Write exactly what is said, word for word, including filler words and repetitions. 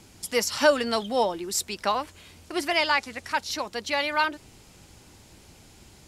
This hole in the wall you speak of, it was very likely to cut short the journey round.